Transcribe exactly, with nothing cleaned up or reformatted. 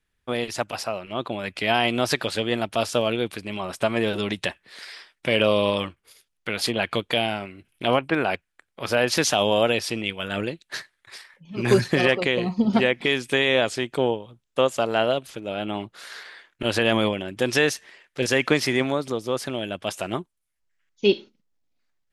A ver, se ha pasado, ¿no? Como de que, ay, no se coció bien la pasta o algo y pues ni modo, está medio durita. Pero, pero sí, la coca, aparte la, o sea, ese sabor es inigualable. Justo, Ya justo. que, ya que esté así como todo salada, pues la verdad no, no sería muy bueno. Entonces, pues ahí coincidimos los dos en lo de la pasta, ¿no? Sí.